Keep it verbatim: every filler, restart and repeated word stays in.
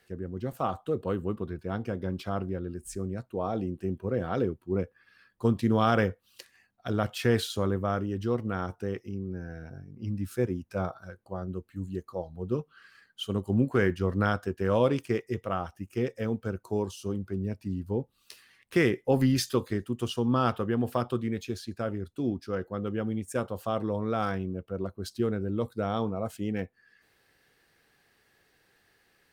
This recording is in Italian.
che abbiamo già fatto, e poi voi potete anche agganciarvi alle lezioni attuali in tempo reale, oppure continuare all'accesso alle varie giornate in, in differita eh, quando più vi è comodo. Sono comunque giornate teoriche e pratiche, è un percorso impegnativo che ho visto che tutto sommato abbiamo fatto di necessità virtù, cioè quando abbiamo iniziato a farlo online per la questione del lockdown, alla fine